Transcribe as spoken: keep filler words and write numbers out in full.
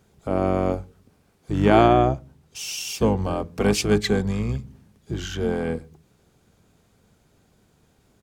Uh, ja som presvedčený, že